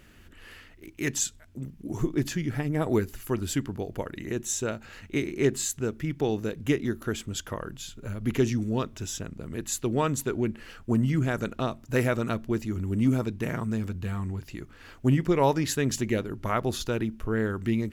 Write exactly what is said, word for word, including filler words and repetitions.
It's it's who you hang out with for the Super Bowl party. It's uh, it's the people that get your Christmas cards uh, because you want to send them. It's the ones that when when you have an up, they have an up with you, and when you have a down, they have a down with you. When you put all these things together, Bible study, prayer, being in